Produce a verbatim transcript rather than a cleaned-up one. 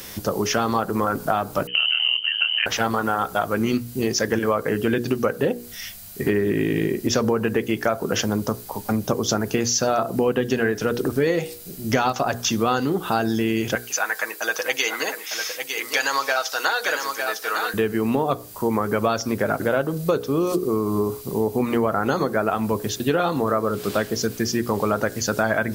ta'u shaamaadhumaan dhaabbadha. Shaamana dhaabaniin sagalee waaqayyo ijoolleetti dubbadhe isa booda daqiiqaa kudha shanan tokko kan ta'u sana keessa booda jenereetiratu dhufee gaafa achi baanu haalli rakkisaan akka inni dhalate dhageenye ganama gaaftanaa gara finfinneetti deebi'u immoo akkuma gabaasni garaagaraa dubbatu humni waraanaa magaalaa Amboo keessa jira mooraa barattootaa keessattis konkolaataa keessa taa'ee argina.